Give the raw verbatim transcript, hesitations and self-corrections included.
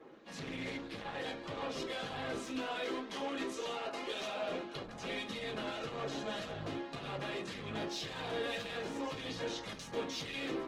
Тихая кошка, знаю, будет сладко, ты не нарочно, подойди вначале, слышишь, как стучит